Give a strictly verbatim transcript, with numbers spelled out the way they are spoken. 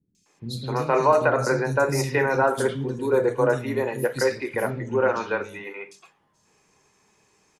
Sono talvolta rappresentati insieme ad altre sculture decorative negli affreschi che raffigurano giardini.